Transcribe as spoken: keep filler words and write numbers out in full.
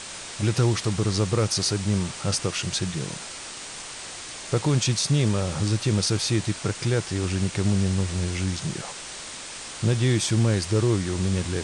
для того, чтобы разобраться с одним оставшимся делом. Покончить с ним, а затем и со всей этой проклятой, уже никому не нужной жизнью. Надеюсь, ума и здоровья у меня для